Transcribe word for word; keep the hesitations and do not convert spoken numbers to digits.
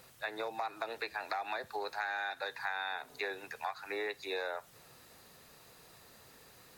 anh nhôm bạn đăng từ hàng đào mấy phù tha đôi tha dừng ngõ khăn đi chia